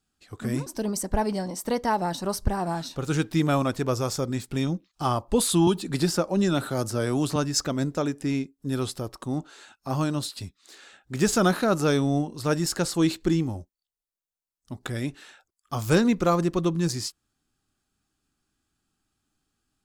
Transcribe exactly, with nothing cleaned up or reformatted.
Okay. S ktorými sa pravidelne stretávaš, rozprávaš. Pretože tí majú na teba zásadný vplyv. A posúď, kde sa oni nachádzajú z hľadiska mentality, nedostatku a hojnosti. Kde sa nachádzajú z hľadiska svojich príjmov. Okay. A veľmi pravdepodobne zistíš,